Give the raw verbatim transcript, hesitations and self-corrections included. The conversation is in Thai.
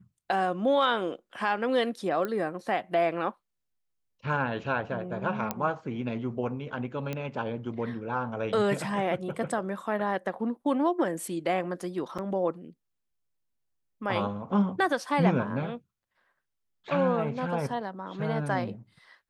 เอ่อม่วงครามน้ำเงินเขียวเหลืองแสดแดงเนาะใช่ใช่อืใช่แต่ถ้าถามว่ามสีไหนอยู่บนนี่อันนี้ก็ไม่แน่ใจนะอยู่บนอยู่ล่างอะไรอเออย่างเงี้ย ใช่อันนี้ก็จำไม่ค่อยได้แต่คุ้นๆว่าเหมือนสีแดงมันจะอยู่ข้างบนไหม อ๋อเออน่าจะใช่แหละมั้งเหมือนนะเออใช่น่าใช่จะใช่แหละมั้งไม่ใช่แน่ใจ